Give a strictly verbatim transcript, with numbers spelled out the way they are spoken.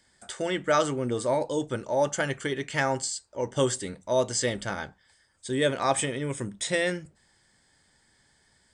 twenty browser windows all open, all trying to create accounts or posting all at the same time. So you have an option anywhere from ten